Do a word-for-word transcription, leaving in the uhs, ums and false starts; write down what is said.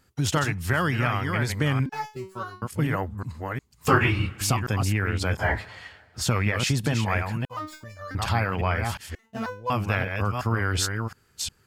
who started very young and has been, for, you know, thirty-something years, I think. So, yeah, she's been, like, entire life. And I love that her career is